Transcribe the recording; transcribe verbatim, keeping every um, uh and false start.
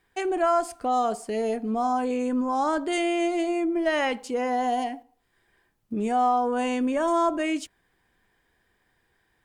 Rozkosy w moim młodym lecie miałem ja być.